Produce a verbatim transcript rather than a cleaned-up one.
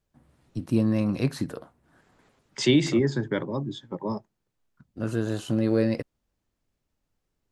y tienen éxito. Sí, sí, eso es verdad, eso es verdad. Entonces es una buena,